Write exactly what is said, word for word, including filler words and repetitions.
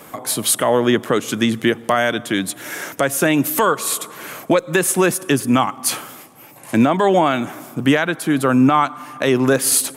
of scholarly approach to these Beatitudes by saying first what this list is not. And number one, the Beatitudes are not a list